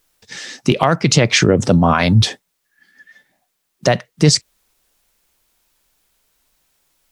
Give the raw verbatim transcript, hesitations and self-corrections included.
the architecture of the mind, that this